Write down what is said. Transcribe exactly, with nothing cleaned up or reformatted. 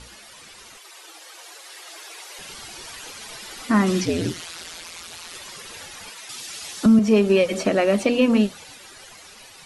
हाँ जी। मुझे भी अच्छा लगा, चलिए मिल